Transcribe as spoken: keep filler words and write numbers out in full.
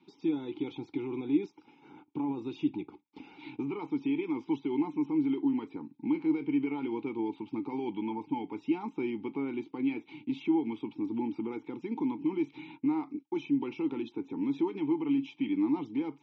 керченский журналист, правозащитник. Здравствуйте, Ирина. Слушайте, у нас на самом деле уйма тем. Мы когда перебирали вот эту вот, собственно, колоду новостного пасьянса и пытались понять, из чего мы, собственно, будем собирать картинку, наткнулись на очень большое количество тем. Но сегодня выбрали четыре. На наш взгляд,